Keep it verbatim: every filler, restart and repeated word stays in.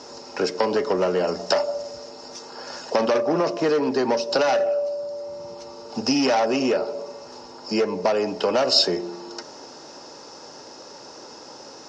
responde con la lealtad. Cuando algunos quieren demostrar día a día y envalentonarse